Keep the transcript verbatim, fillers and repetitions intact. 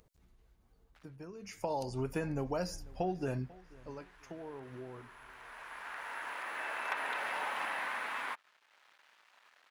The village falls within the West Polden electoral ward.